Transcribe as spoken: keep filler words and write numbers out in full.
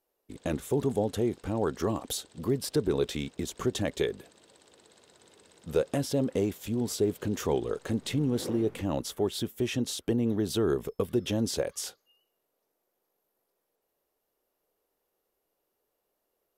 and photovoltaic power drops, grid stability is protected. The S M A FuelSave controller continuously accounts for sufficient spinning reserve of the gensets.